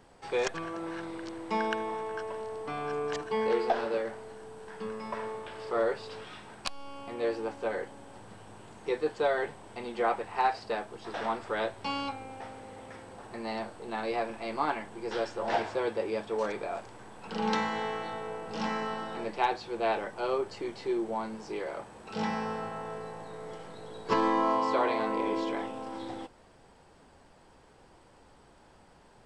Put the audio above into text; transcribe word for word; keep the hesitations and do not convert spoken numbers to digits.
Okay. There's another first, and there's the third. Get the third, and you drop it half step, which is one fret, and then now you have an A minor, because that's the only third that you have to worry about. And the tabs for that are O two two one zero, starting on the A string.